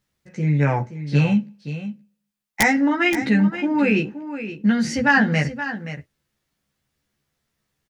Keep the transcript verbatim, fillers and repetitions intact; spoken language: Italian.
Gli occhi è il momento in cui non si va al mercato